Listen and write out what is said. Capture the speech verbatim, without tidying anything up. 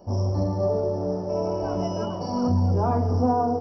Dark clouds